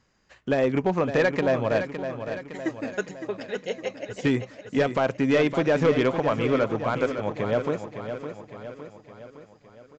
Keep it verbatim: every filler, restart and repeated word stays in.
La del Grupo Frontera, que la de Moral. Sí, y a partir de ahí pues ya se volvieron como amigos las dos bandas, como que vea pues.